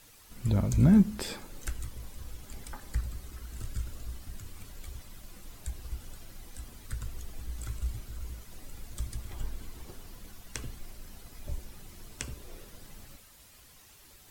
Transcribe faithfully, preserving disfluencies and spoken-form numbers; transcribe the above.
.net.